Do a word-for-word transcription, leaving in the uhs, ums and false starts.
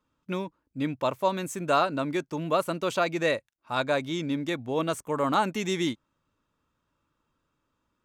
ನಿಮ್ ಪರ್ಫಾರ್ಮೆನ್ಸಿಂದ ನಮ್ಗೆ ತುಂಬಾ ಸಂತೋಷ ಆಗಿದೆ, ಹಾಗಾಗಿ ನಿಮ್ಗೆ ಬೋನಸ್ ಕೊಡೋಣ ಅಂತಿದೀವಿ.